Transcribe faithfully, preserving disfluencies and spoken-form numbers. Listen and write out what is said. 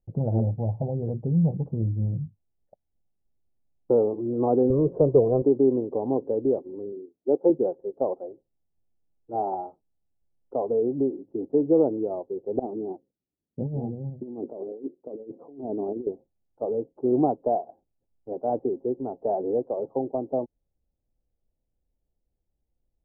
nói chung là hai và không bao giờ lên tiếng một bất kỳ gì. Ừ, nói đến Sơn Tùng em tê pê mình có một cái điểm mình rất thích ở cái cậu đấy là cậu đấy bị chỉ trích rất là nhiều về cái đạo nhạc. Đúng rồi, đúng rồi. Nhưng mà cậu đấy cậu đấy không hề nói gì, cậu đấy cứ mà kệ người ta chỉ trích mà kệ thì cậu ấy không quan tâm.